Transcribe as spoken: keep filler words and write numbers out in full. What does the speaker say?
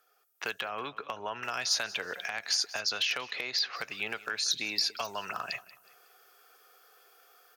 The Daug Alumni Center acts as a showcase for the university's alumni.